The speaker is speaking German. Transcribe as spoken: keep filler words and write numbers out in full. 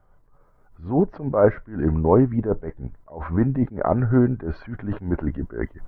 So zum Beispiel im Neuwieder Becken auf windigen Anhöhen des südlichen Mittelgebirge.